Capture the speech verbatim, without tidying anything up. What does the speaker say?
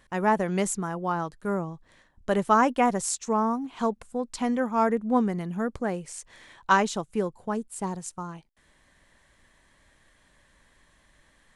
I rather miss my wild girl, but if I get a strong, helpful, tender-hearted woman in her place, I shall feel quite satisfied.